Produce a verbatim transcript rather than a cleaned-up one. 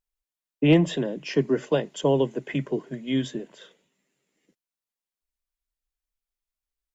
The Internet should reflect all of the people who use it.